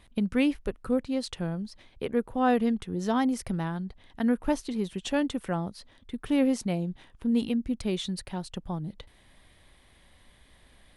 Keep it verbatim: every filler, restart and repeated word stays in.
In brief but courteous terms, it required him to resign his command, and requested his return to France to clear his name from the imputations cast upon it.